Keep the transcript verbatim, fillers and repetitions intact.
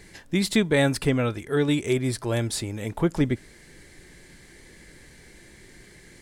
These two bands came out of the early eighties glam scene and quickly became